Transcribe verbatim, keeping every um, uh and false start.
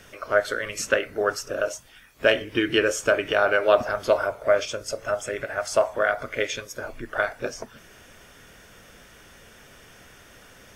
N C L E X or any state boards test, that you do get a study guide. A lot of times they'll have questions. Sometimes they even have software applications to help you practice.